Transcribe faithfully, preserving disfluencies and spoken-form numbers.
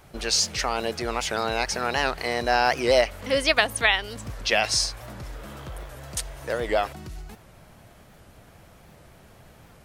I'm just trying to do an Australian accent right now, and uh, yeah. Who's your best friend? Jess. There we go.